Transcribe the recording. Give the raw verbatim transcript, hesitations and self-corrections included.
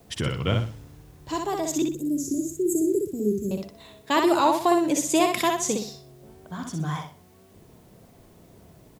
Stört, oder? Papa, das liegt in der schlechten Sendequalität. Radio Aufräumen ist sehr kratzig. Warte mal.